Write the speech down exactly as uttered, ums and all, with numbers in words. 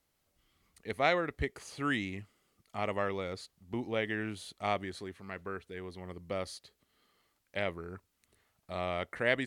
If I were to pick three out of our list, Bootleggers, obviously, for my birthday, was one of the best ever. Uh, Krabby